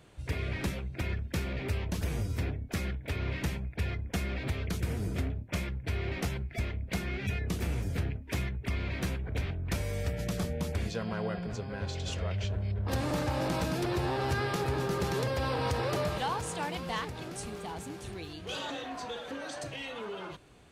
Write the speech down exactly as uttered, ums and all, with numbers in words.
These are my weapons of mass destruction. It all started back in two thousand three. Welcome to the first annual